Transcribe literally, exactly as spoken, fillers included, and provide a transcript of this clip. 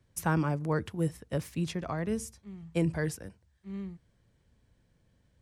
time I've worked with a featured artist mm. in person. Mm.